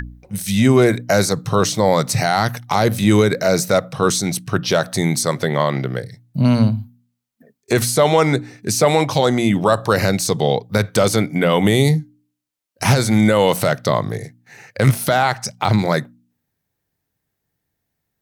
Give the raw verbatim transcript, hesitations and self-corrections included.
view it as a personal attack. I view it as that person's projecting something onto me. Mm. If someone is someone calling me reprehensible that doesn't know me, has no effect on me. In fact, I'm like,